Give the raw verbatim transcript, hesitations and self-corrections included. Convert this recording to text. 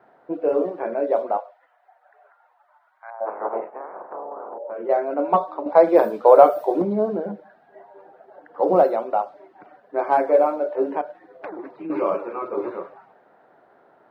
Tư tưởng thành nó vọng động. Thời gian nó mất không thấy cái hình cô đó cũng nhớ nữa, cũng là vọng động. Rồi hai cái đó nó thử thách. Chiếu rồi cho nó đủ rồi.